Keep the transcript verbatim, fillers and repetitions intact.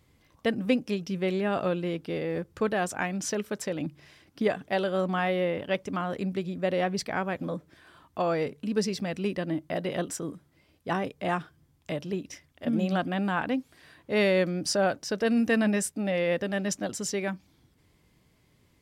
Den vinkel, de vælger at lægge på deres egen selvfortælling, giver allerede mig øh, rigtig meget indblik i, hvad det er, vi skal arbejde med. Og øh, lige præcis med atleterne er det altid, jeg er atlet af den ene eller den anden art, ikke? Øhm, så så den, den, er næsten, øh, den er næsten altid sikker.